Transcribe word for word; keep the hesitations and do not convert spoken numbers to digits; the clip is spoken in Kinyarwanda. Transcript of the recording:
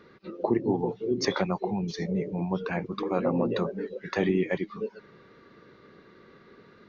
Kuri ubu Nsekanakunze ni umumotari utwara moto itari iye ariko